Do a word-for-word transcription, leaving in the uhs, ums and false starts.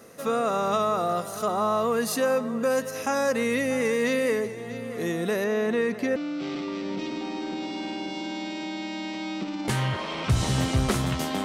فاخا وشبت حريق إلينك